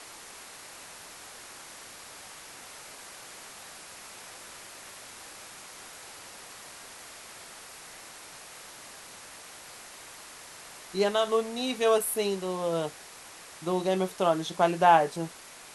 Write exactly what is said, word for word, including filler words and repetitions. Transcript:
E é no nível, assim, do, do Game of Thrones, de qualidade?